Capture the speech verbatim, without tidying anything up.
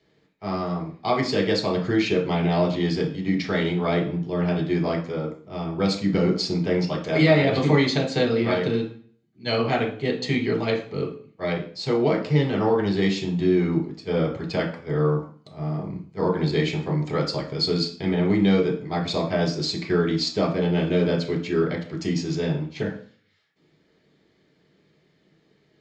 Um, obviously, I guess on the cruise ship, my analogy is that you do training, right, and learn how to do like the uh, rescue boats and things like that. Yeah, yeah. Before you set sail, you right. have to know how to get to your lifeboat. Right. So, what can an organization do to protect their um, their organization from threats like this? As, I mean, we know that Microsoft has the security stuff in it, and I know that's what your expertise is in. Sure.